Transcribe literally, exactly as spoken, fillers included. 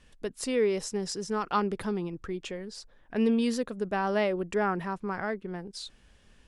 But seriousness is not unbecoming in preachers, and the music of the ballet would drown half my arguments.